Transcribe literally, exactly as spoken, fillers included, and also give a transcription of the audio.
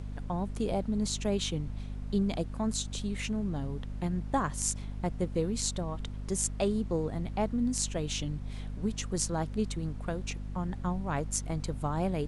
of the administration in a constitutional mode, and thus, at the very start, disable an administration which was likely to encroach on our rights and to violate